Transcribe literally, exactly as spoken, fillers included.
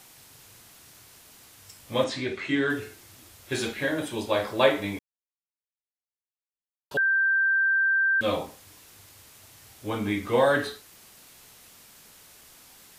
Once he appeared, his appearance was like lightning. No. When the guards